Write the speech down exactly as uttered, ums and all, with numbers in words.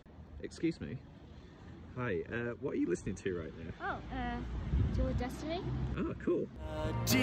Excuse me. Hi, uh, what are you listening to right now? Oh, uh, Towards Destiny. Oh, cool.